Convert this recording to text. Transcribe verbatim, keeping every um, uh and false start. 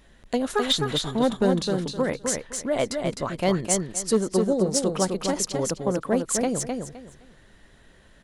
They are fashioned as hard-burnt metal bricks, red at black ends, so that the walls look like a chessboard upon a great scale.